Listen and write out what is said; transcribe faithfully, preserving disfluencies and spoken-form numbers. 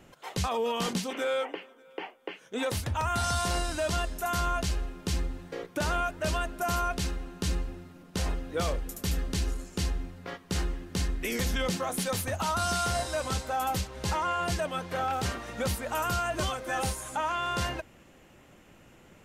I want to them. You see all them a talk, talk them a talk. Yo, D J Frost, you see all them a talk, all them a talk. You see all them a talk, all.